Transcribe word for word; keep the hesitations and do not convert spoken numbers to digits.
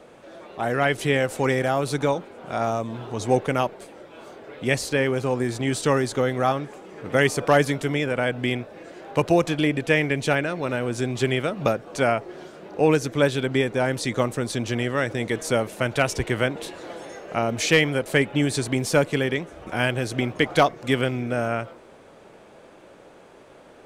I arrived here forty-eight hours ago, um, was woken up yesterday with all these news stories going around. Very surprising to me that I had been purportedly detained in China when I was in Geneva, but uh, always a pleasure to be at the I M C conference in Geneva. I think it's a fantastic event. Um, shame that fake news has been circulating and has been picked up given uh,